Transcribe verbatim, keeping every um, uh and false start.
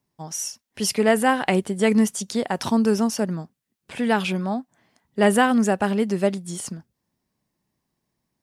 France, puisque Lazare a été diagnostiqué à trente-deux ans seulement. Plus largement, Lazare nous a parlé de validisme.